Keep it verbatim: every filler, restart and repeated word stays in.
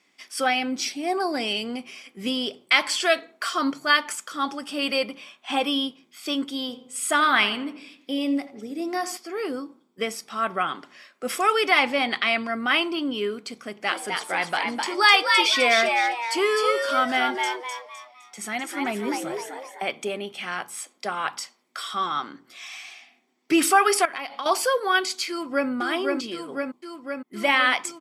So I am channeling the extra complex, complicated, heady, thinky sign in leading us through this pod romp. Before we dive in, I am reminding you to click that, click subscribe, that subscribe button, button, to like, to, like, to share, share to, to comment, comment, to sign up for my newsletter, newsletter at danny katz dot com. Before we start, I also want to remind you that